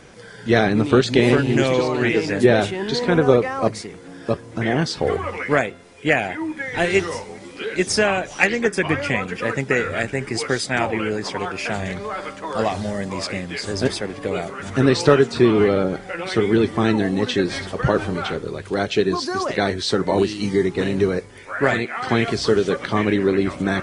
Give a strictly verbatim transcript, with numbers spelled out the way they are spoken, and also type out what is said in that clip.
Yeah, in the first game, for no reason. Yeah, just kind of a, a, a an asshole. Right. Yeah. I, it's it's uh I think it's a good change. I think they I think his personality really started to shine a lot more in these games as they started to go out. And they started to uh, sort of really find their niches apart from each other. Like Ratchet is, is the guy who's sort of always eager to get into it. Right. Clank is sort of the comedy relief Mac.